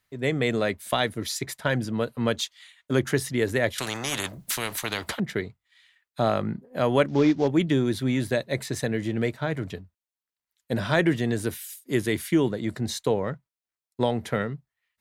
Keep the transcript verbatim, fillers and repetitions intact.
They made like five or six times as much electricity as they actually needed for, for their country. Um, uh, what we what we do is we use that excess energy to make hydrogen. And hydrogen is a, is a fuel that you can store long term.